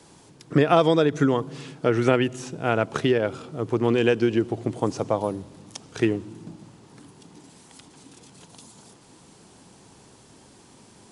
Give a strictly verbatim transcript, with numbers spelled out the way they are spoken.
Mais avant d'aller plus loin, je vous invite à la prière pour demander l'aide de Dieu pour comprendre sa parole. Prions.